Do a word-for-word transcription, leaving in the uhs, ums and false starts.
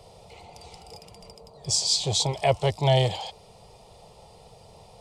This is just an epic night.